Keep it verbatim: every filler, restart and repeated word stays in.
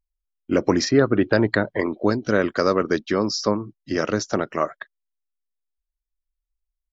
La policía británica encuentra el cadáver de Johnston y arrestan a Clark.